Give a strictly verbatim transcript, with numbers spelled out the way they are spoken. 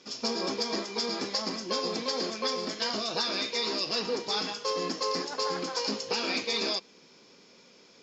Sabe que yo soy su pana. Sabe que yo